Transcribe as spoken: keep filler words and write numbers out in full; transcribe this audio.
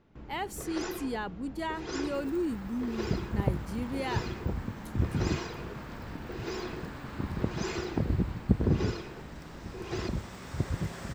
F C T Abuja ní olú ìlú Nàìjíríà.